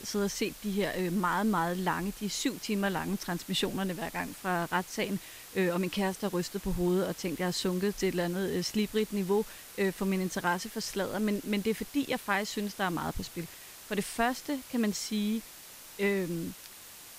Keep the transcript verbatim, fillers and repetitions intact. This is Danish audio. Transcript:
siddet og set de her øh, meget, meget lange, de syv timer lange transmissionerne hver gang fra retssagen, øh, og min kæreste har rystet på hovedet og tænkt, at jeg har sunket til et eller andet øh, slibrigt niveau øh, for min interesse for sladder, men, men det er fordi, jeg faktisk synes, der er meget på spil. For det første kan man sige, øh,